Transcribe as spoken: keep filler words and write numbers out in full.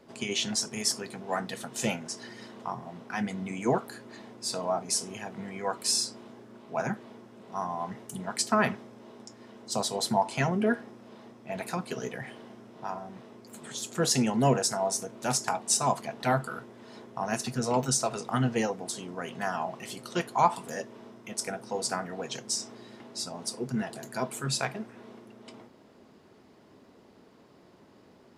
applications that basically can run different things. Um, I'm in New York, so obviously you have New York's weather, um, New York's time. It's also a small calendar and a calculator. Um, first thing you'll notice now is the desktop itself got darker. Uh, that's because all this stuff is unavailable to you right now. If you click off of it, it's going to close down your widgets. So let's open that back up for a second.